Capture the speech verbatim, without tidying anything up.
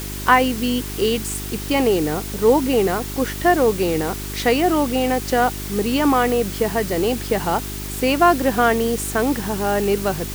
HIV. Adds इत्यनेन रोगेण, कुष्ठरोगेण, क्षयरोगेण च म्रियमाणेभ्यः जनेभ्यः सेवागृहाणि सङ्घः निर्वहति।